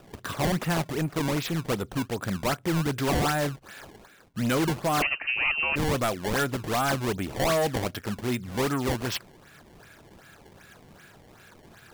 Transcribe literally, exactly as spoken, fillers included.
contact information for the people conducting the drive, notify people about where the drive will be held, what to complete voter registration.